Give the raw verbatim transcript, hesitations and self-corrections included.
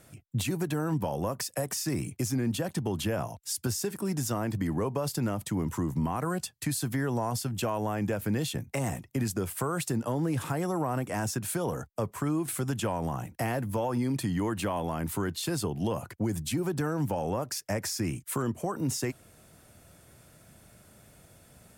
Juvederm Volux X C is an injectable gel specifically designed to be robust enough to improve moderate to severe loss of jawline definition, and it is the first and only hyaluronic acid filler approved for the jawline. Add volume to your jawline for a chiseled look with Juvederm Volux X C. For important safety